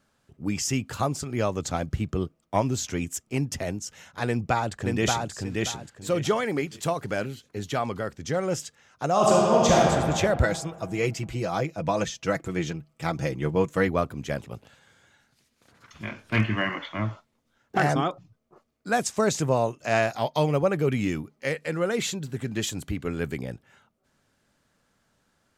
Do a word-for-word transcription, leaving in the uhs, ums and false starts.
We see constantly all the time people on the streets in tents and in bad conditions. In bad conditions. Bad conditions. So joining me to talk about it is John McGuirk, the journalist, and also Owen Chance, who's the chairperson of the A T P I Abolish Direct Provision campaign. You're both very welcome, gentlemen. Yeah, thank you very much, Niall. Thanks, um, Niall. Let's first of all, uh, Owen, I want to go to you. In relation to the conditions people are living in,